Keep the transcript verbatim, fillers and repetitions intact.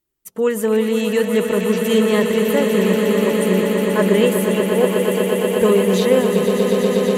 Использовали ее для пробуждения отрицательных эмоций, агрессии, ТОНЖ.